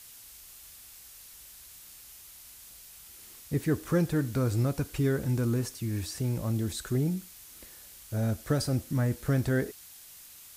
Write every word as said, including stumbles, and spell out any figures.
If your printer does not appear in the list you're seeing on your screen, uh, press on my printer